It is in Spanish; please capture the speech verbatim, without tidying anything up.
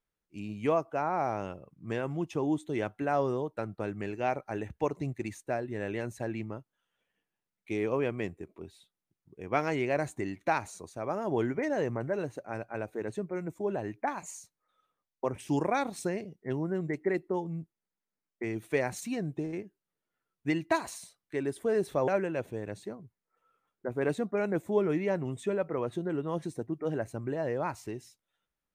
Y yo acá me da mucho gusto y aplaudo tanto al Melgar, al Sporting Cristal y a la Alianza Lima, que obviamente, pues, eh, van a llegar hasta el T A S, o sea, van a volver a demandar a, a, a la Federación Peruana de Fútbol, al T A S, por zurrarse en un, un decreto eh, fehaciente del T A S, que les fue desfavorable a la Federación. La Federación Peruana de Fútbol hoy día anunció la aprobación de los nuevos estatutos de la Asamblea de Bases,